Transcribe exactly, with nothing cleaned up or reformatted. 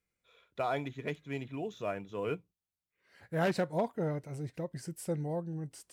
da eigentlich recht wenig los sein soll. Ja, ich habe auch gehört. Also ich glaube, ich sitze dann morgen mit